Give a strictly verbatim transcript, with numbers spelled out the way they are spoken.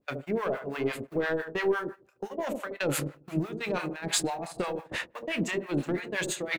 a viewer, I believe, where they were a little afraid of losing on max loss. So what they did was bring in their strike